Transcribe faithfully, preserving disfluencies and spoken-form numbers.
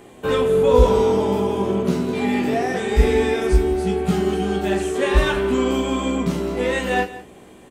Eu vou, Ele é Deus, se tudo der certo, Ele é